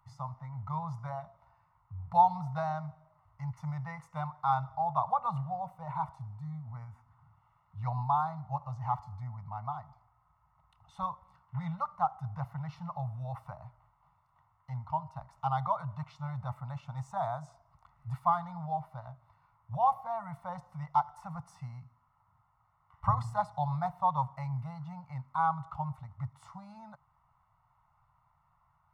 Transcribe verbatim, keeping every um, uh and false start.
something, goes there, bombs them, intimidates them, and all that. What does warfare have to do with your mind? What does it have to do with my mind? So we looked at the definition of warfare in context, and I got a dictionary definition. It says, defining warfare, warfare refers to the activity, process, or method of engaging in armed conflict between